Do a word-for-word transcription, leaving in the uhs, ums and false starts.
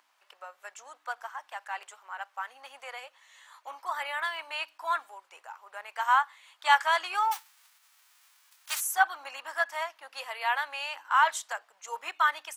के बावजूद पर कहा कि अकाली जो हमारा पानी नहीं दे रहे उनको हरियाणा में कौन वोट देगा। हुड्डा ने कहा कि अकालियों की सब मिलीभगत है, क्योंकि हरियाणा में आज तक जो भी पानी की